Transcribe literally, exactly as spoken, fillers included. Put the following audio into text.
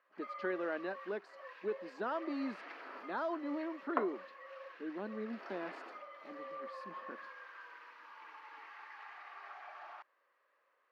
It's trailer on Netflix with zombies, now new and improved. They run really fast and they're smart.